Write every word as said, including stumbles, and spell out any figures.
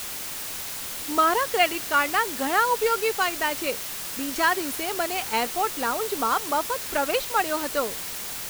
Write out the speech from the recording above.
મારા ક્રેડિટ કાર્ડના ઘણા ઉપયોગી ફાયદા છે. બીજા દિવસે મને એરપોર્ટ લાઉન્જમાં મફત પ્રવેશ મળ્યો હતો.